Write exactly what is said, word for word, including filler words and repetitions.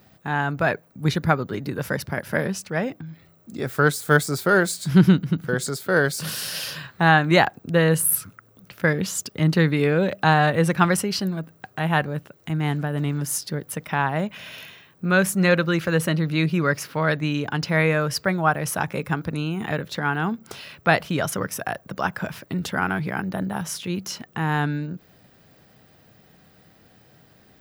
Um, but we should probably do the first part first, right? Yeah, first, first is first. First is first. Um, yeah, this first interview uh, is a conversation with I had with a man by the name of Stuart Sakai. Most notably for this interview, he works for the Ontario Springwater Sake Company out of Toronto, but he also works at the Black Hoof in Toronto here on Dundas Street. Um,